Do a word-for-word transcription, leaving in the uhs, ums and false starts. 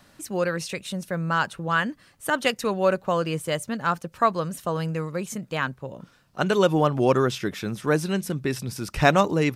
Water restrictions from March first, subject to a water quality assessment after problems following the recent downpour. Under Level one water restrictions, residents and businesses cannot leave